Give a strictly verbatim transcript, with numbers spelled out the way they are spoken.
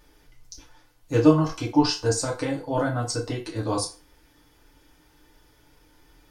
Edonork ikus dezake horren atzetik edo azpitik.